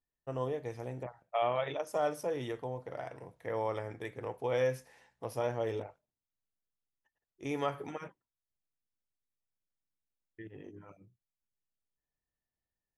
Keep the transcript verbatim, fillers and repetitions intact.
una novia que a esa le encantaba bailar salsa y yo como que, bueno, qué bolas, Enrique, no puedes, no sabes bailar. Y más, más, sí, no.